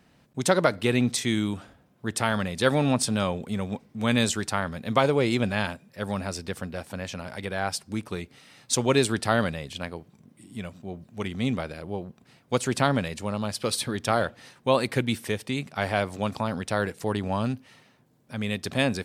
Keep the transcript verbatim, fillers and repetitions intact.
we talk about getting to retirement age. Everyone wants to know, you know, when is retirement? And by the way, even that, everyone has a different definition. I, I get asked weekly, so what is retirement age? And I go, you know, well, what do you mean by that? Well, what's retirement age? When am I supposed to retire? Well, it could be fifty. I have one client retired at forty-one. I mean, it depends. If